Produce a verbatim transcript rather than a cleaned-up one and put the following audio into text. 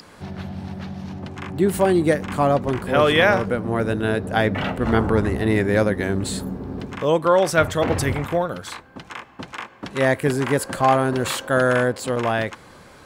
I do find you get caught up on collision yeah. a little bit more than uh, I remember in the, any of the other games. Little girls have trouble taking corners. Yeah, because it gets caught on their skirts or like